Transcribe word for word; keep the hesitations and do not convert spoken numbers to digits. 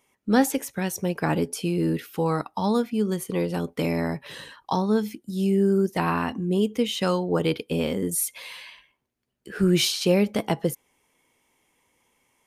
Must express my gratitude for all of you listeners out there, all of you that made the show what it is, who shared the episode